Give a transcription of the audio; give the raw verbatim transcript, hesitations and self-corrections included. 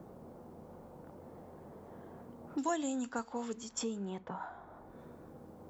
более никакого детей нету